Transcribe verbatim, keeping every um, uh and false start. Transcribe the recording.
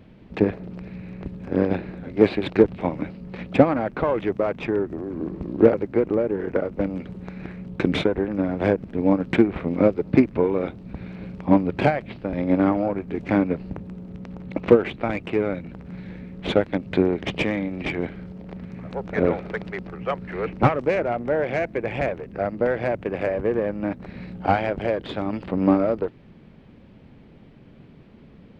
To, uh, I guess it's good for me. John, I called you about your rather good letter that I've been considering. I've had one or two from other people uh, on the tax thing, and I wanted to kind of first thank you, and second to exchange. Uh, I hope you uh, don't think me presumptuous. Not a bit. I'm very happy to have it. I'm very happy to have it, and uh, I have had some from my other